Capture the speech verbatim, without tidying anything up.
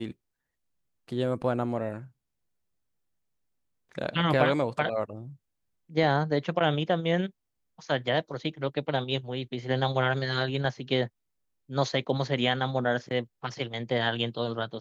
que yo me pueda enamorar. Que, No, no, que algo para, me gusta, para, la verdad. ya, de hecho para mí también, o sea, ya de por sí creo que para mí es muy difícil enamorarme de alguien, así que no sé cómo sería enamorarse fácilmente de alguien todo el rato.